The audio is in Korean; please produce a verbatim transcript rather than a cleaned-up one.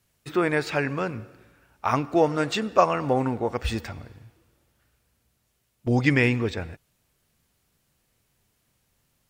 그리스도인의 삶은 안고 없는 찐빵을 먹는 것과 비슷한 거예요. 목이 메인 거잖아요.